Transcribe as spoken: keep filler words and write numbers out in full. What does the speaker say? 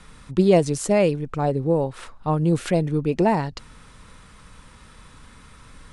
"Be as you say," replied the wolf. "Our new friend will be glad."